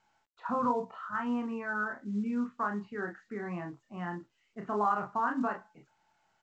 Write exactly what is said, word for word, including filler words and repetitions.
total pioneer, new frontier experience. And it's a lot of fun, but it's